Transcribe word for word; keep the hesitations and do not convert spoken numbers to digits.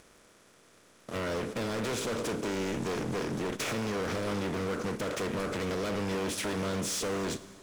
All right, and I just looked at the, the, the your tenure, how long you've been working with Duct Tape Marketing, eleven years, three months, so is